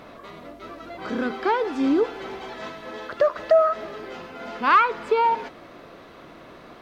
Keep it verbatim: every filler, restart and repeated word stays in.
Крокодил. Кто-кто? Катя.